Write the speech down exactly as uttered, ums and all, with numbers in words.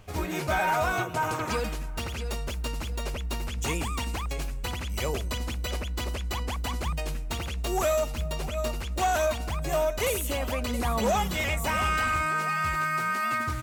G, yo. Whoa, whoa, yo, D. Onyesa.